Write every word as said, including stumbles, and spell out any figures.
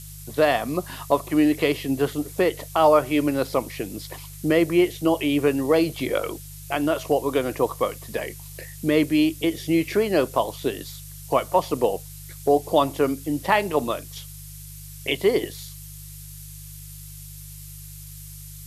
them of communication doesn't fit our human assumptions. Maybe it's not even radio, and that's what we're going to talk about today. Maybe it's neutrino pulses, quite possible, or quantum entanglement. It is.